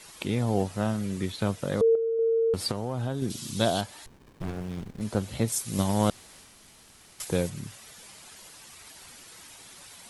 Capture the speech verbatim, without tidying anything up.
اوكي هو فعلا بيشتغل في اي وقت، بس هو هل بقى يعني انت بتحس ان هو